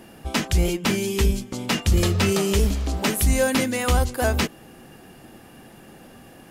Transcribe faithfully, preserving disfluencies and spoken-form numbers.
Baby, baby, mwenzio nimewaka.